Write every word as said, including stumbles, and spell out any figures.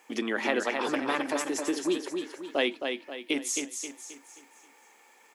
in your head is like, I'm going to manifest this this week. Like, like, like it's, it's, it's,